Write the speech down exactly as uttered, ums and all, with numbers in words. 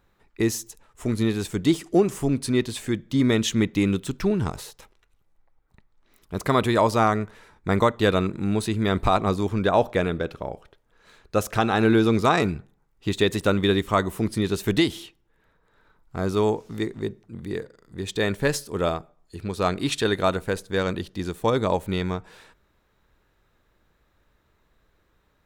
ist, funktioniert es für dich und funktioniert es für die Menschen, mit denen du zu tun hast. Jetzt kann man natürlich auch sagen, mein Gott, ja, dann muss ich mir einen Partner suchen, der auch gerne im Bett raucht. Das kann eine Lösung sein. Hier stellt sich dann wieder die Frage, funktioniert das für dich? Also wir, wir, wir, wir stellen fest, oder ich muss sagen, ich stelle gerade fest, während ich diese Folge aufnehme,